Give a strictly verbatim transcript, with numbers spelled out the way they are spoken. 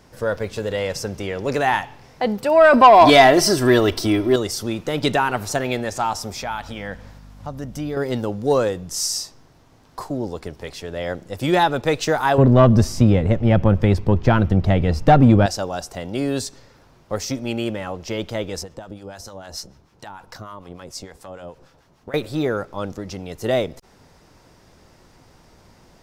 for our picture of the day of some deer. Look at that. Adorable. Yeah, this is really cute, really sweet. Thank you, Donna, for sending in this awesome shot here of the deer in the woods. Cool looking picture there. If you have a picture, I would love to see it. Hit me up on Facebook, Jonathan Kegas, W S L S ten News, or shoot me an email, j kegas at w s l s dot com. You might see your photo right here on Virginia Today.